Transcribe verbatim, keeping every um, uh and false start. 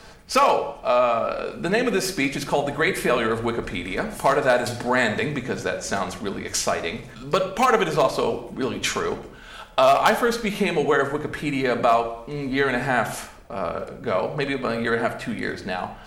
So, uh, the name of this speech is called The Great Failure of Wikipedia. Part of that is branding, because that sounds really exciting. But part of it is also really true. Uh, I first became aware of Wikipedia about a year and a half uh, ago, maybe about a year and a half, two years now.